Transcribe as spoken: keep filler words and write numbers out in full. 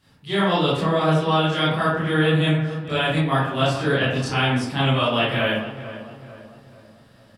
Guillermo del Toro has a lot of John Carpenter in him, but I think Mark Lester at the time is kind of a, like a